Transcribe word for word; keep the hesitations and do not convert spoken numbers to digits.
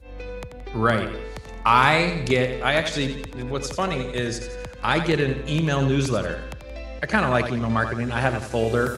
Right. I get, I actually, what's funny is I get an email newsletter. I kind of like email marketing. I have a folder